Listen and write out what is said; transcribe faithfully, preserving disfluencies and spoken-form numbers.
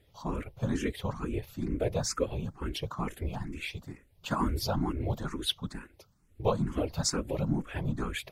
خار پروژکتورهای فیلم و دستگاه‌های پانچ کارت می‌اندیشیده که آن زمان مد روز بودند. با این حال تصور مبهمی داشت